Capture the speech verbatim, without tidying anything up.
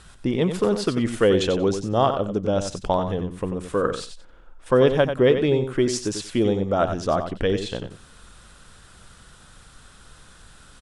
The influence of Euphrasia was not of the best upon him from the first, for it had greatly increased this feeling about his occupation.